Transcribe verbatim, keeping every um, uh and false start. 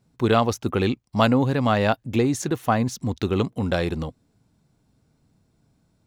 പുരാവസ്തുക്കളിൽ മനോഹരമായ glazed finds മുത്തുകളും ഉണ്ടായിരുന്നു.